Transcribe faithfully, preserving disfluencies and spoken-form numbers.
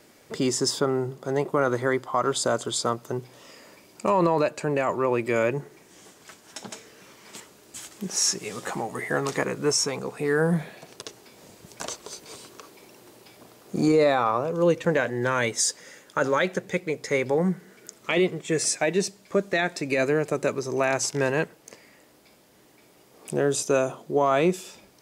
pieces from, I think, one of the Harry Potter sets or something. Oh no, that turned out really good. Let's see, we'll come over here and look at it this angle here. Yeah, that really turned out nice. I like the picnic table. I didn't just, I just put that together. I thought that was the last minute. There's the wife.